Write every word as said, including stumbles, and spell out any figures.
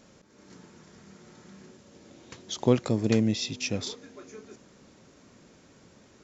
сколько время сейчас